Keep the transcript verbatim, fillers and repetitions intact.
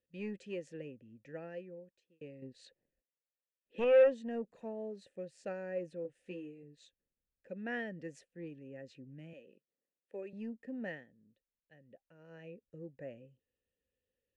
Beauteous lady, dry your tears. Here's no cause for sighs or fears. Command as freely as you may, for you command, and I obey.